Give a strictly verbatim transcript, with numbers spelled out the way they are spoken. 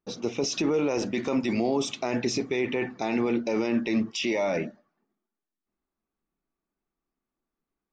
The festival has become the most anticipated annual event in Chiayi.